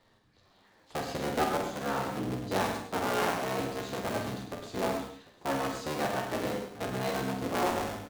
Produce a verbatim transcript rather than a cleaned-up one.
Facilitar personal i mitjans per a la realització de les inspeccions quan els siga requerit de manera motivada.